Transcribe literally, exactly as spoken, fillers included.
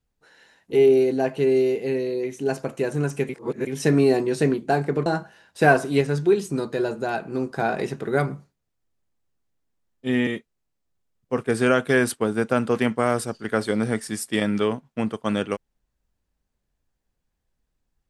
eh, la que eh, las partidas en las que puedes ir semidaño, semitanque, por nada. O sea, y esas builds no te las da nunca ese programa. ¿Y por qué será que después de tanto tiempo las aplicaciones existiendo junto con el